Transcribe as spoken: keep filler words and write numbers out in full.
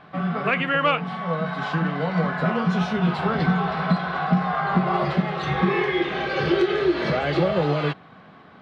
Thank you very much. We'll have to shoot it one more time. We'll have to shoot it three. Ragland will let it.